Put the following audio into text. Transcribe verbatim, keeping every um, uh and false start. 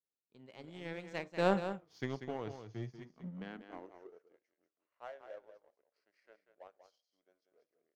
In the engineering sector, Singapore is facing a manpower shortage, high levels of attrition once students graduate.